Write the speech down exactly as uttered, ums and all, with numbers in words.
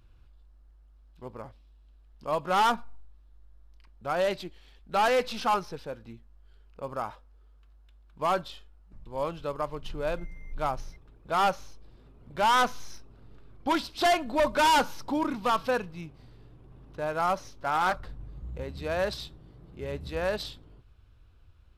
Dobra. Dobra. Daję ci, daję ci szansę, Ferdi. Dobra. Włącz. Włącz, dobra, włączyłem. Gaz. Gaz. Gaz. Puść sprzęgło, gaz, kurwa, Ferdi. Teraz, tak. Jedziesz. Jedziesz.